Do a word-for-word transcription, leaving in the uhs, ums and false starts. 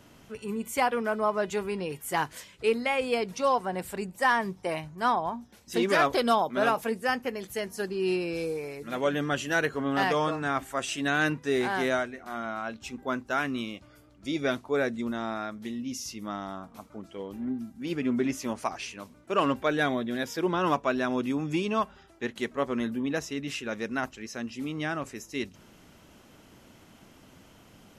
iniziare una nuova giovinezza. E lei è giovane, frizzante, no? Sì, frizzante la, no, però la, frizzante nel senso di... Me la voglio immaginare come una ecco. donna affascinante ah. che a, a cinquanta anni vive ancora di una bellissima, appunto, vive di un bellissimo fascino. Però non parliamo di un essere umano, ma parliamo di un vino, perché proprio nel duemilasedici la Vernaccia di San Gimignano festeggia